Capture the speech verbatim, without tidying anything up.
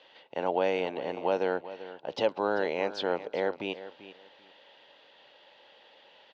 in a way, and, and whether a temporary answer of Airbnb